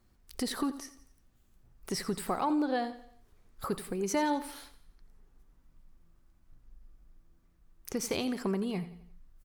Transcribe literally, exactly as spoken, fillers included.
Het is goed. Het is goed voor anderen. Goed voor jezelf. Het is de enige manier.